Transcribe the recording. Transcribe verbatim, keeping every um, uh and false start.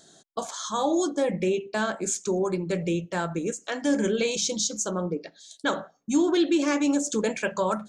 of how the data is stored in the database and the relationships among data. Now, you will be having a student record